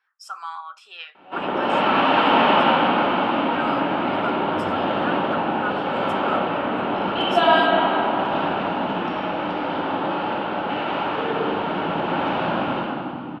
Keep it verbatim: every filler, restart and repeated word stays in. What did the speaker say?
什么铁锅里会烧